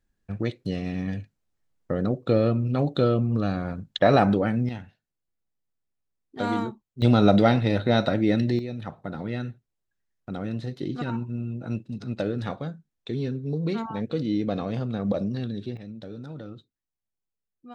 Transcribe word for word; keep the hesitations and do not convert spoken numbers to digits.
quét nhà, rồi nấu cơm. Nấu cơm là cả làm đồ ăn nha. Tại vì Ờ, lúc- nhưng mà làm đồ ăn thì thật ra tại vì anh đi anh học bà nội anh, bà nội anh sẽ chỉ ờ, cho anh anh anh tự anh học á, kiểu như anh muốn ờ, biết, bạn có gì bà nội hôm nào bệnh hay là gì kia thì anh tự nấu được.